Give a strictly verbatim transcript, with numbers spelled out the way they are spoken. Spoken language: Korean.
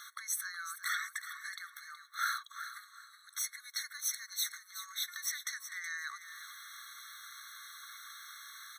보고 있어요. 다 들어가려고요. 어, 지금이 퇴근 시간이시군요. 힘드실 텐데.